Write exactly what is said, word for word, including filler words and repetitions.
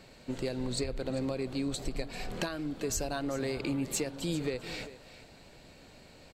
Al Museo per la Memoria di Ustica tante saranno le iniziative.